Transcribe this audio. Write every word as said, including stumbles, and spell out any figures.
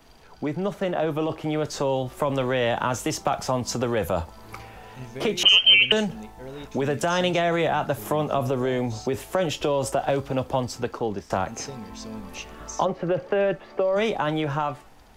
with nothing overlooking you at all from the rear as this backs onto the river. Kitchen with a dining area at the front of the room with French doors that open up onto the cul-de-sac. Onto the third story, and you have